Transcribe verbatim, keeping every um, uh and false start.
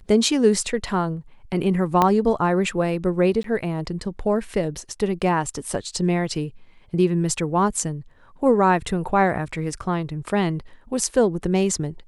Then she loosed her tongue, and in her voluble Irish way berated her aunt until poor Phibbs stood aghast at such temerity, and even Mister Watson, who arrived to inquire after his client and friend, was filled with amazement.